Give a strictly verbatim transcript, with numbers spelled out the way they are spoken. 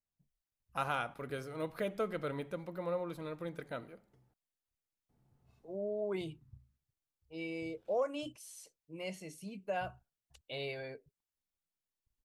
Ajá, porque es un objeto que permite a un Pokémon evolucionar por intercambio. Uy. Eh, Onix necesita eh,